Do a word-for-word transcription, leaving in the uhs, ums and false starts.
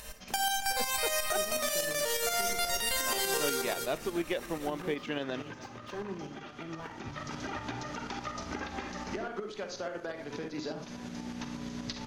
So yeah, that's what we get from one patron, and then Germany and Latin. Yeah, our groups got started back in the fifties, huh?